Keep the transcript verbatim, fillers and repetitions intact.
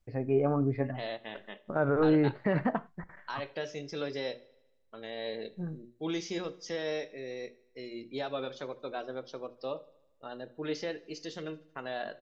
এটা কি এমন বিষয়টা? হ্যাঁ হ্যাঁ হ্যাঁ। আর আর ওই আ- আরেকটা সিন ছিল ওই যে মানে পুলিশই হচ্ছে এ, এই ইয়াবা ব্যবসা করতো, গাঁজা ব্যবসা করতো, মানে পুলিশের স্টেশনে থানা